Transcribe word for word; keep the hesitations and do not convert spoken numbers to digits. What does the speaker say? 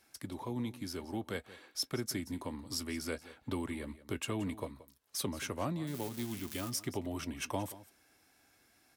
duhovniki iz Evrope s predsednikom zveze Dorijem Pečovnikom. Somaševanje je vodil ljubljanski pomožni škof